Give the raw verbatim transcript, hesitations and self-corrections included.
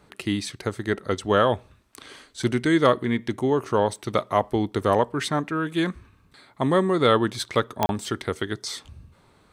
key certificate as well. So to do that, we need to go across to the Apple Developer Center again. And when we're there, we just click on Certificates.